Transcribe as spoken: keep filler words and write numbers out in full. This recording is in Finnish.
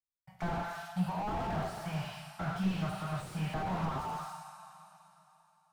että niin aidosti on kiinnostunut siitä omasta